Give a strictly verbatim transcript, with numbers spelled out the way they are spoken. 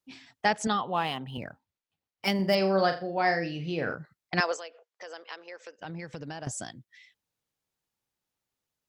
That's not why I'm here." And they were like, "Well, why are you here?" And I was like, "'Cause I'm I'm here for I'm here for the medicine."